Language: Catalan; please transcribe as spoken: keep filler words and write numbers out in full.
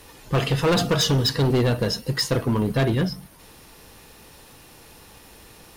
Pel que fa a les persones candidates extracomunitàries,